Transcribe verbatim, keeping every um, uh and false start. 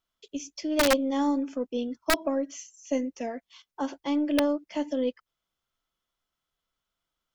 is today known for being Hobart's centre of Anglo-Catholic